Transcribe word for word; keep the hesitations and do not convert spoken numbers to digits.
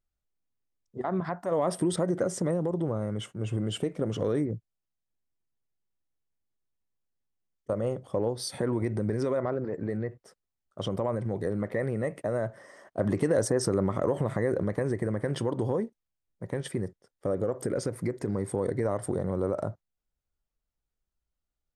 يا عم حتى لو عايز فلوس عادي تقسم علينا برضو، ما مش مش مش فكره، مش قضيه. تمام خلاص، حلو جدا. بالنسبه بقى يا معلم لل- للنت، عشان طبعا المج- المكان هناك، انا قبل كده اساسا لما ح- رحنا حاجات مكان زي كده ما كانش برضو هاي، ما كانش فيه نت، فجربت للاسف جبت الماي فاي، اكيد عارفه يعني ولا لا؟